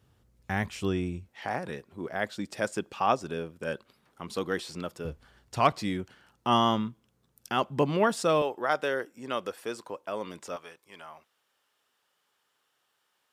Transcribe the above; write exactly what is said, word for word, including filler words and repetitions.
actually had it, who actually tested positive, that I'm so gracious enough to talk to you. Um, uh, but more so, rather, you know, the physical elements of it, you know,